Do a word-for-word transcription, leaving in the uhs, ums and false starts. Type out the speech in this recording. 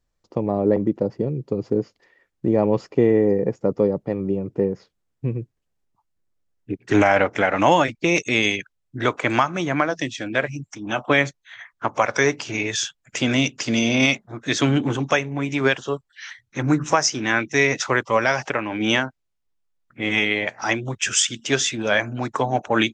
tomado la invitación, entonces digamos que está todavía pendiente eso. Claro, claro, no, es que eh, lo que más me llama la atención de Argentina, pues, aparte de que es, tiene, tiene, es un, es un país muy diverso, es muy fascinante, sobre todo la gastronomía. Eh, hay muchos sitios, ciudades muy cosmopolitas